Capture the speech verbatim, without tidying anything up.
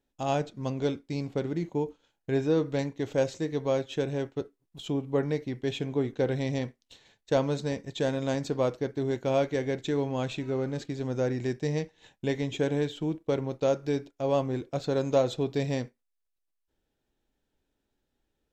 आज मंगल तीन फरवरी को रिजर्व बैंक के फैसले के बाद शरह सूद बढ़ने की पेशनगोई कर रहे हैं। चामर्स ने चैनल नाइन से बात करते हुए कहा कि अगरचे वो माशी गवर्नेंस की जिम्मेदारी लेते हैं, लेकिन शरह सूद पर मुतअद्दिद अवामिल असरअंदाज होते हैं।